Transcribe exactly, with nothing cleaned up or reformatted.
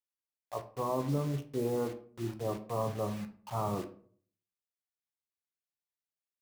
A problem shared is a problem halved.